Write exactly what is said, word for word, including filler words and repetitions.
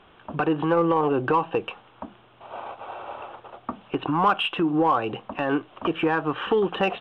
but it's no longer Gothic. It's much too wide, and if you have a full text